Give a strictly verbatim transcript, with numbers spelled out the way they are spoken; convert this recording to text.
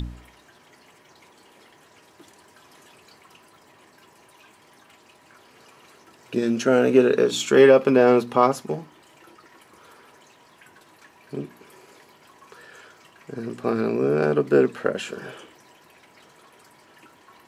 Again, trying to get it as straight up and down as possible. And applying a little bit of pressure.